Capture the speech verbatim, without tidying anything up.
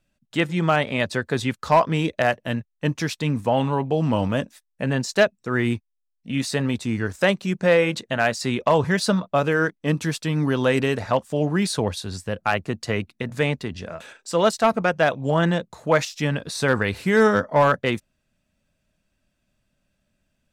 give you my answer because you've caught me at an interesting, vulnerable moment. And then step three, you send me to your thank you page and I see, oh, here's some other interesting, related, helpful resources that I could take advantage of. So let's talk about that one question survey. Here are a